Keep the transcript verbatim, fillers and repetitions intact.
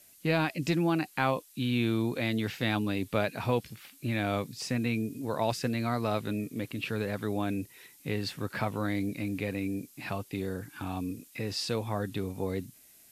Yeah, I didn't want to out you and your family, but hope, you know, sending, we're all sending our love and making sure that everyone is recovering and getting healthier. Um, it is so hard to avoid